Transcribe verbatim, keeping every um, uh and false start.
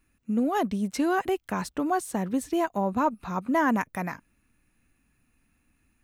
ᱱᱚᱶᱟ ᱨᱤᱡᱷᱟᱹᱣᱟᱜ ᱨᱮ customer service ᱨᱮᱭᱟᱜ ᱚᱵᱷᱟᱵᱽ ᱵᱷᱟᱵᱽᱱᱟ ᱟᱱᱟᱜ ᱠᱟᱱᱟ ᱾